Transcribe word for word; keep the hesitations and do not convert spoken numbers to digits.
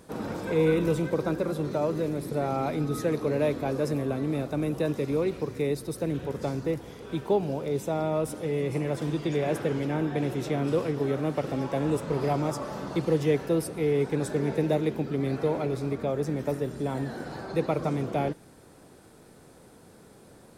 Eh, los importantes resultados de nuestra industria licorera de Caldas en el año inmediatamente anterior y por qué esto es tan importante y cómo esa eh, generación de utilidades terminan beneficiando el gobierno departamental en los programas y proyectos eh, que nos permiten darle cumplimiento a los indicadores y metas del plan departamental.